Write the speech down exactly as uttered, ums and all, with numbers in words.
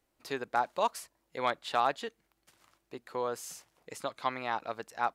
to the bat box, it won't charge it because it's not coming out of its out